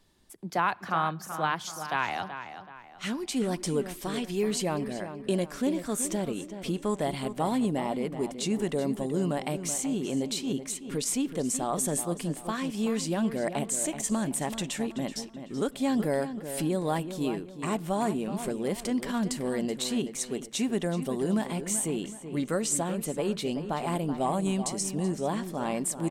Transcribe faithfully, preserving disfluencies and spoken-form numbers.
dot com slash style. How would you like to look five years younger? In a clinical study, people that had volume added with Juvederm Voluma X C in the cheeks perceived themselves as looking five years younger at six months after treatment. Look younger, feel like you. Add volume for lift and contour in the cheeks with Juvederm Voluma X C. Reverse signs of aging by adding volume to smooth laugh lines with